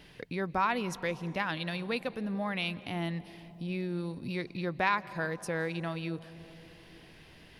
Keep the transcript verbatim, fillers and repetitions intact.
your body is breaking down. You know, you wake up in the morning and you your your back hurts, or you know you